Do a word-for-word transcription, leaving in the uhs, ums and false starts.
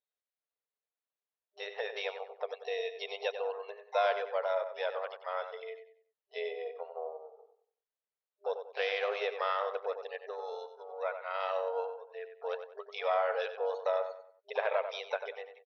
eh, digamos, justamente tienen ya todo lo necesario para cuidar los animales, eh, como potreros y demás, donde puedes tener tu, tu ganado, donde puedes cultivar cosas y las herramientas que necesitas